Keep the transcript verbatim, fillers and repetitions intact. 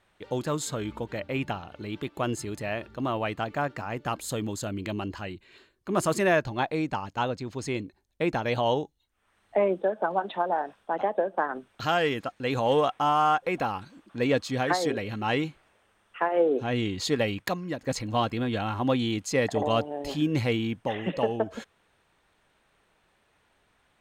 澳洲稅局嘅 Ada 李碧君小姐，咁啊為大家解答稅務上面嘅問題。咁啊，首先咧同阿 Ada 打個招呼先。Ada 你好。誒，早晨溫楚良，大家早晨。係你好，阿 Ada，你又住喺雪梨係咪？係。係雪梨今日嘅情況係點樣樣啊？可唔可以即係做個天氣報道？